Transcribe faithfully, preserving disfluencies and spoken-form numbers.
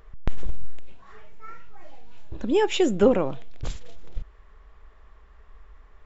да мне вообще здорово